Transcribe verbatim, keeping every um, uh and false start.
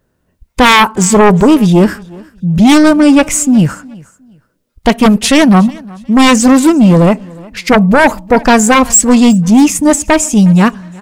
та зробив їх білими, як сніг. Таким чином, ми зрозуміли, що Бог показав своє дійсне спасіння